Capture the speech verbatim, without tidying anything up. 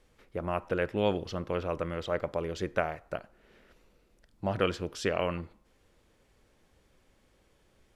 Ja mä ajattelen, että luovuus on toisaalta myös aika paljon sitä, että mahdollisuuksia on